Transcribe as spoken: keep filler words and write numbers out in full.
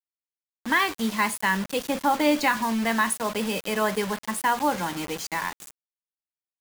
مردی هستم که کتاب جهان به مثابه اراده و تصور را نوشته است.